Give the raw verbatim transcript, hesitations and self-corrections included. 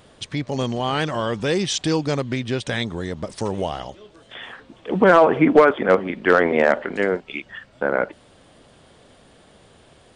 People in line, or are they still going to be just angry about for a while? Well, he was, you know, he during the afternoon he sent out